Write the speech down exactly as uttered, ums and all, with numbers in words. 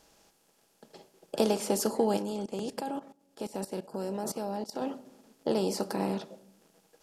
El exceso juvenil de Ícaro, que se acercó demasiado al sol, le hizo caer.